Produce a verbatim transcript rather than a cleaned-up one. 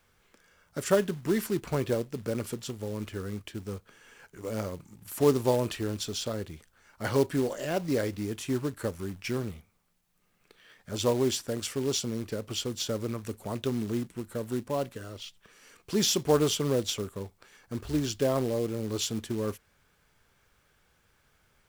I've tried to briefly point out the benefits of volunteering to the uh, for the volunteer in society. I hope you will add the idea to your recovery journey. As always, thanks for listening to episode seven of the Quantum Leap Recovery Podcast. Please support us in Red Circle, and please download and listen to our